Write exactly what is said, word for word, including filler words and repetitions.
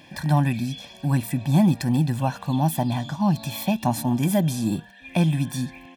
dans le lit, où elle fut bien étonnée de voir comment sa mère grand était faite en son déshabillé. Elle lui dit